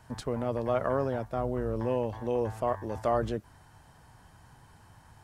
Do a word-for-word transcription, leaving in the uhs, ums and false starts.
to another level. Early, I thought we were a little, little lethargic.